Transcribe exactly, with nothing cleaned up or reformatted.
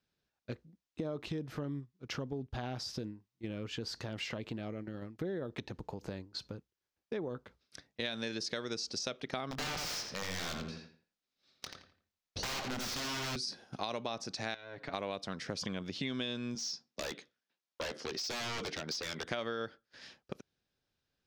a you know, kid from a troubled past, and you know, just kind of striking out on her own. Very archetypical things, but they work. Yeah, and they discover this Decepticon bus, and plot ensues. Autobots attack. Autobots aren't trusting of the humans, like rightfully so. They're trying to stay undercover, but